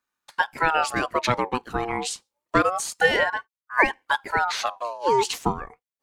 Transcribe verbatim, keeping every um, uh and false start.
Bitcoiners leave each other Bitcoiners, but instead, rent Bitcoin should be used for